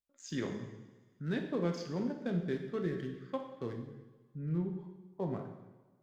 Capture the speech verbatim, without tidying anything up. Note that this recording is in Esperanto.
Tion ne povas longatempe toleri fortojn nur homaj.